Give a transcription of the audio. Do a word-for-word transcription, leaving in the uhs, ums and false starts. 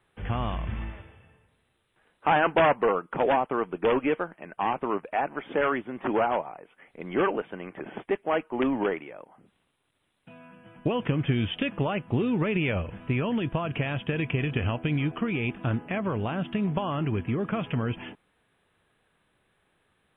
Hi, I'm Bob Berg, co-author of The Go-Giver and author of Adversaries into Allies, and you're listening to Stick Like Glue Radio. Welcome to Stick Like Glue Radio, the only podcast dedicated to helping you create an everlasting bond with your customers